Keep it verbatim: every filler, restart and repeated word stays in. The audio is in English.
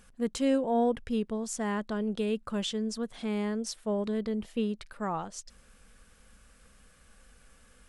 The two old people sat on gay cushions with hands folded and feet crossed.